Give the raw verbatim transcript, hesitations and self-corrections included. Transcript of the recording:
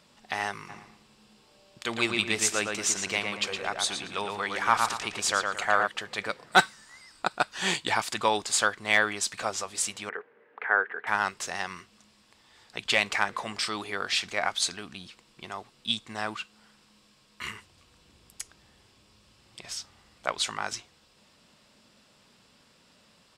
Um, there will be bits like this in the game which I absolutely love, where you have to pick a certain character to go. You have to go to certain areas because obviously the other character can't. Um, like Jen can't come through here, or she'll get absolutely, you know, eaten out. Yes, that was from Azzy.